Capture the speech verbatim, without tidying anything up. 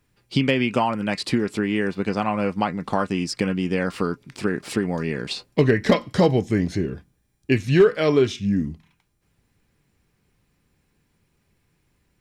he may be gone in the next two or three years because I don't know if Mike McCarthy's going to be there for three three more years. Okay, cu- couple things here. If you're L S U,